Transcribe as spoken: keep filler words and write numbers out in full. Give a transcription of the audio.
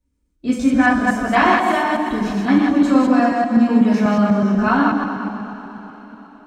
Если знак распадается, то жена непутевая не удержала мужика.